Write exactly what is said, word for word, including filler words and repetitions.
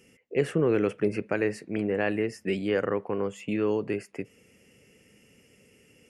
Es uno de los principales minerales de hierro conocido desde